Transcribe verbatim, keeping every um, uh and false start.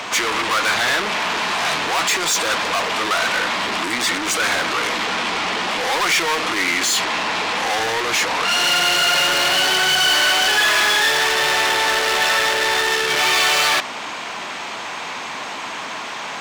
Children by the hand, and watch your step up the ladder. Please use the handrail. All ashore, please. All ashore.